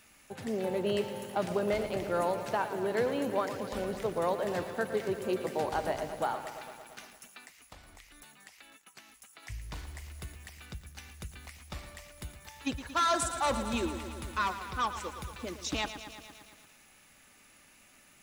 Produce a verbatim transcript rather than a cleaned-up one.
community of women and girls that literally want to change the world, and they're perfectly capable of it as well. Because of you, our council can champion